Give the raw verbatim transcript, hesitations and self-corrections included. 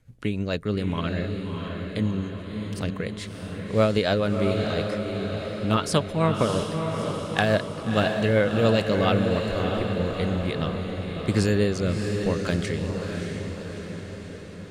being like really modern and like rich, while the other one being like not so poor, but like, uh, but there there are like a lot of more poor people in Vietnam because it is a poor country.